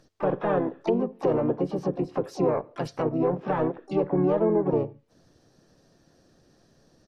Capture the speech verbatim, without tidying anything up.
Per tant, ell obté la mateixa satisfacció, estalvia un franc i acomiada un obrer.